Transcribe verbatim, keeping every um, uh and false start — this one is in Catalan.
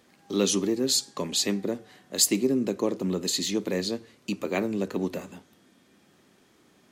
Les obreres, com sempre, estigueren d'acord amb la decisió presa i pagaren la cabotada.